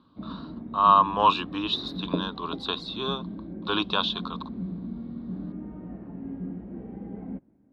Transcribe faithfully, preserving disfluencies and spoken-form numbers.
а, може би ще стигне до рецесия. Дали тя ще е кратко